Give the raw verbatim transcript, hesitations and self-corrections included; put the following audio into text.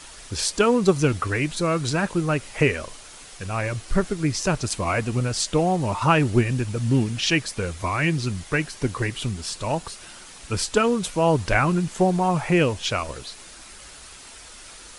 The stones of their grapes are exactly like hail, and I am perfectly satisfied that when a storm or high wind and the moon shakes their vines and breaks the grapes from the stalks, the stones fall down and form our hail showers.